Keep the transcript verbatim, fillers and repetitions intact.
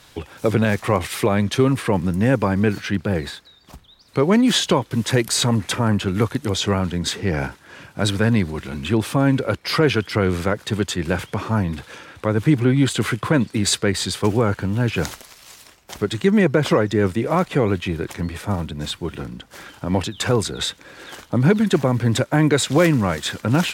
of an aircraft flying to and from the nearby military base. But when you stop and take some time to look at your surroundings here, as with any woodland, you'll find a treasure trove of activity left behind by the people who used to frequent these spaces for work and leisure. But to give me a better idea of the archaeology that can be found in this woodland and what it tells us, I'm hoping to bump into Angus Wainwright, a national